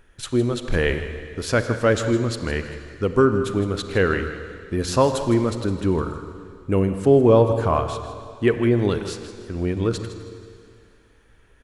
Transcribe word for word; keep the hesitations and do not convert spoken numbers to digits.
we must pay, the sacrifice we must make, the burdens we must carry, the assaults we must endure, knowing full well the cost, yet we enlist, and we enlist